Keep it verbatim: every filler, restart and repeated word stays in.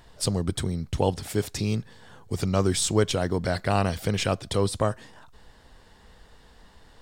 somewhere between twelve to fifteen with another switch. I go back on, I finish out the toast bar.